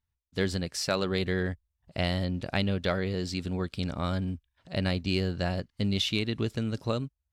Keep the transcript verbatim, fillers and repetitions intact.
there's an accelerator, and I know Daria is even working on an idea that initiated within the club.